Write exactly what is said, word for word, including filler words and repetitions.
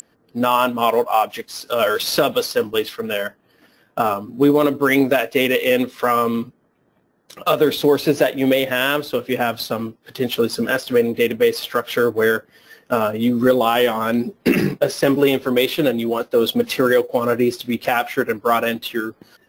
non-modeled objects uh, or sub-assemblies from there. Um, we want to bring that data in from other sources that you may have. So if you have some potentially some estimating database structure where uh, you rely on assembly information and you want those material quantities to be captured and brought into your